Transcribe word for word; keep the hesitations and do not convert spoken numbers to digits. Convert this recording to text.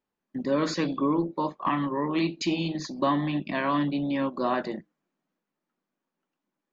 There's a group of unruly teens bumming around in your garden.